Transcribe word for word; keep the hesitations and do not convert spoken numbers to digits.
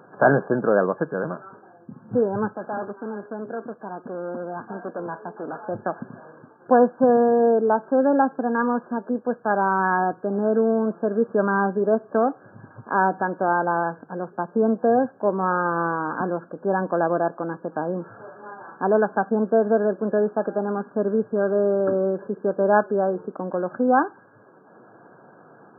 Está en el centro de Albacete, además. Sí, hemos tratado que esté en el centro pues para que la gente tenga fácil acceso. Pues eh, la sede la estrenamos aquí pues para tener un servicio más directo a, tanto a, las, a los pacientes como a, a los que quieran colaborar con ACEPAIN. ¿Vale? Los pacientes, desde el punto de vista que tenemos servicio de fisioterapia y psico-oncología,